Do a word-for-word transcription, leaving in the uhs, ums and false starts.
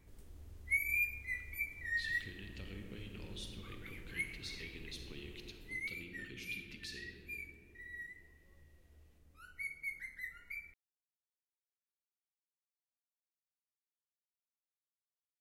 Sie können darüber hinaus durch ein konkretes eigenes Projekt unternehmerisch tätig sein.